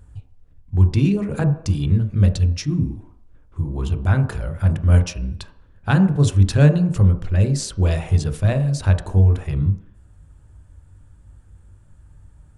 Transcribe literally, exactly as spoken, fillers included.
Budīr ad-Dīn met a Jew who was a banker and merchant, and was returning from a place where his affairs had called him.